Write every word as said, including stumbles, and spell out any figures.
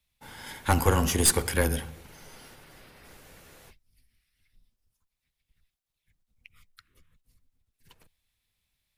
Ancora non ci riesco a credere.